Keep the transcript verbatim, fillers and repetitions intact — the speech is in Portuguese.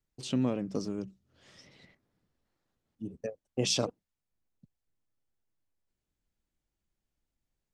chamarem-me, estás a ver? E É é chato.